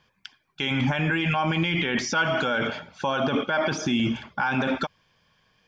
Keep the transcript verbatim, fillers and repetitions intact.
King Henry nominated Suidger for the papacy and the